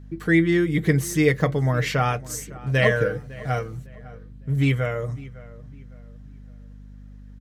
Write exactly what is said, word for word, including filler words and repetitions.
preview, you can see a couple more shots there okay. of Vivo.